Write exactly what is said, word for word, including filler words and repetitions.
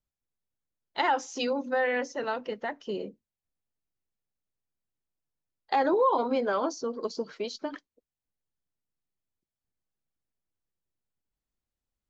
É, o Silver, sei lá o que, tá aqui. Era um homem, não, o sur- o surfista.